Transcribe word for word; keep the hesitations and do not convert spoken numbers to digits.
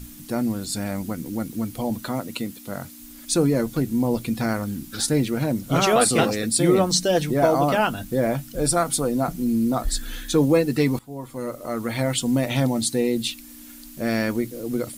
done was uh, when, when when Paul McCartney came to Perth. So yeah, we played Muller Kintyre on the stage with him. Absolutely insane. You were on stage with yeah, Paul McCartney? Yeah, it's absolutely not, nuts. So we went the day before for a rehearsal, met him on stage. Uh, we we got